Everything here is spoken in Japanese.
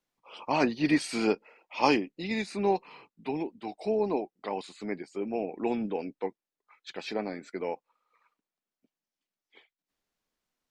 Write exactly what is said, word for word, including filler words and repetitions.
あ、イギリス。はい。イギリスの、どの、どこのがおすすめです？もう、ロンドンとしか知らないんですけど。